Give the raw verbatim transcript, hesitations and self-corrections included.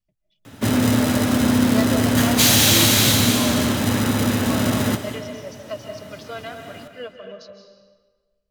comentarios hacia, hacia su persona, por ejemplo, los famosos.